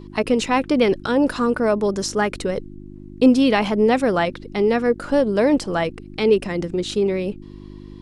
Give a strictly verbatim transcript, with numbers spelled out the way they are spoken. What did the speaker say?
I contracted an unconquerable dislike to it. Indeed, I had never liked, and never could learn to like, any kind of machinery.